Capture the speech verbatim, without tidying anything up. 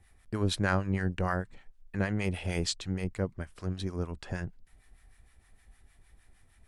It was now near dark, and I made haste to make up my flimsy little tent.